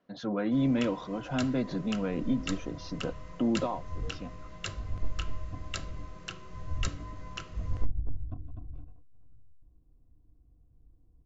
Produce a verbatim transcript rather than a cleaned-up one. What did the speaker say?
但是唯一没有河川被指定为一级水系的都道府县。